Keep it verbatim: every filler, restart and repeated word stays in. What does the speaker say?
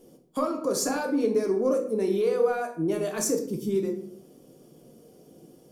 holko saabi nder wuro ina yeewa ñande aset kikiiɗe